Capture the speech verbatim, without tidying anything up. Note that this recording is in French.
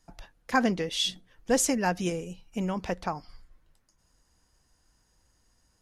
Cavendish, blessé la vieille, et non pas tant.